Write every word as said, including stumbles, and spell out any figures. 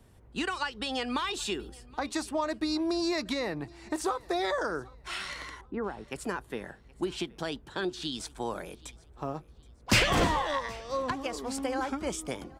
You don't like being in my shoes. I just want to be me again. It's not fair. You're right, it's not fair. We should play punchies for it. Huh? I guess we'll stay like this then.